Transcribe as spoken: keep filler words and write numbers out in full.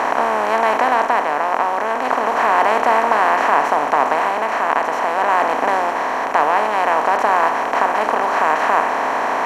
เอ่อยังไงก็แล้วแต่เดี๋ยวเราเอาเรื่องที่คุณลูกค้าได้แจ้งมาค่ะส่งต่อไปให้นะคะอาจจะใช้เวลานิดนึงแต่ว่ายังไงเราก็จะทำให้คุณลูกค้าค่ะ